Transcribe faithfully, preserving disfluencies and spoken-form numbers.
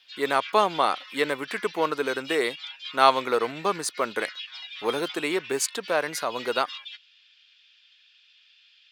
என் அப்பா அம்மா என்னை விட்டுட்டு போனதுல இருந்தே நான் அவங்கள ரொம்ப மிஸ் பண்றேன். உலகத்திலேயே பெஸ்ட் பேரண்ட்ஸ் அவங்க தான்.